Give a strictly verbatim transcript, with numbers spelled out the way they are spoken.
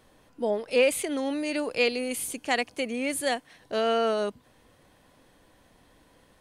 Bom, esse número ele se caracteriza, hã